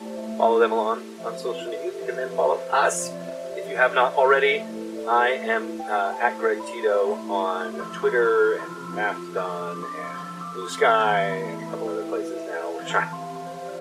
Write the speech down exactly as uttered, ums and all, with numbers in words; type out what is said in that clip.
follow them along on social media. You can then follow us if you have not already. I am uh, at Greg Tito on Twitter and Mastodon and Blue Sky and a couple other places now. We're trying